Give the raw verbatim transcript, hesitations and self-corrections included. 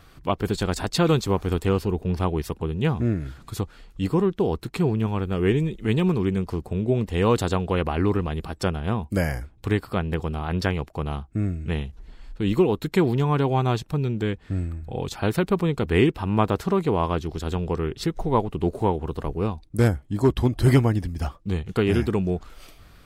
앞에서 제가 자취하던 집 앞에서 대여소로 공사하고 있었거든요. 음. 그래서 이거를 또 어떻게 운영하려나. 왜냐면 우리는 그 공공 대여 자전거의 말로를 많이 봤잖아요. 네. 브레이크가 안 되거나 안장이 없거나. 음. 네. 그래서 이걸 어떻게 운영하려고 하나 싶었는데 음. 어, 잘 살펴보니까 매일 밤마다 트럭이 와가지고 자전거를 싣고 가고 또 놓고 가고 그러더라고요. 네. 이거 돈 되게 많이 듭니다. 네. 그러니까 예를 네. 들어 뭐